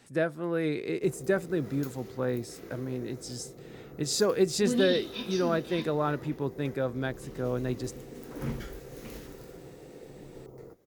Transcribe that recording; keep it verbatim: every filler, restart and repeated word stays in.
It's definitely, it's definitely a beautiful place. I mean, it's just, it's so, it's just that, you know, I think a lot of people think of Mexico and they just